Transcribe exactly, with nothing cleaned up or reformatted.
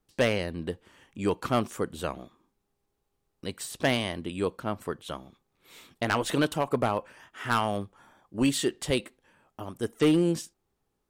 expand your comfort zone. Expand your comfort zone. And I was going to talk about how we should take um, the things